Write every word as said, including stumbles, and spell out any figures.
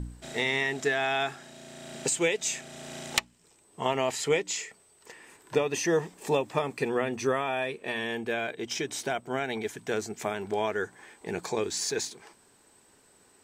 and uh, a switch, on-off switch. Though the SureFlow pump can run dry, and uh, it should stop running if it doesn't find water in a closed system.